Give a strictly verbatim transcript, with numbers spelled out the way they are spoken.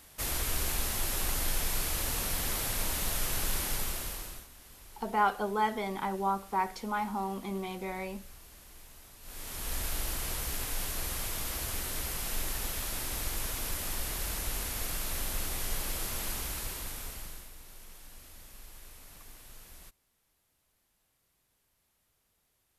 About eleven, I walk back to my home in Mayberry.